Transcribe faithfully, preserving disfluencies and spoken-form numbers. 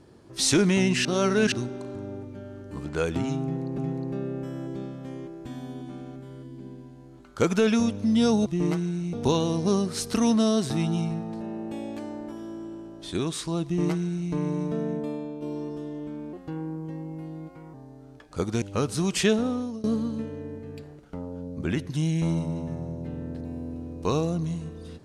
Все меньше рыжук вдали. Когда лютня убей, пала струна звенит, все слабей. Когда отзвучала, бледнеет память